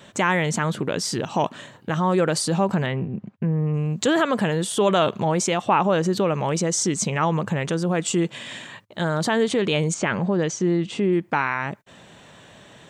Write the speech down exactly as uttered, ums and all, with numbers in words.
家人相处的时候，然后有的时候可能嗯，就是他们可能说了某一些话或者是做了某一些事情，然后我们可能就是会去嗯、呃，算是去联想或者是去把